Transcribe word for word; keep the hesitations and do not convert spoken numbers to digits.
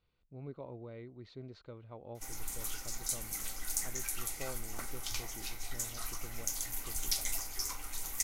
When we got away, we soon discovered how awful the surface had become. Added to the forming difficulties, the snow had become wet and sticky.